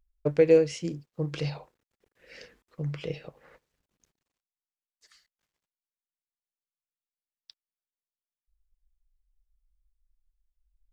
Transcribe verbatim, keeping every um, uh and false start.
pero sí, complejo, complejo.